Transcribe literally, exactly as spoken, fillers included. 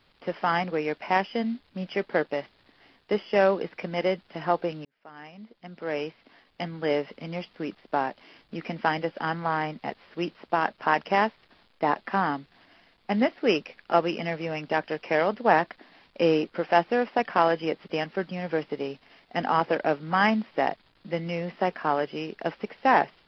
to find where your passion meets your purpose. This show is committed to helping you find, embrace, and live in your sweet spot. You can find us online at sweet spot podcast dot com. And this week, I'll be interviewing Doctor Carol Dweck, a professor of psychology at Stanford University and author of Mindset, the New Psychology of Success.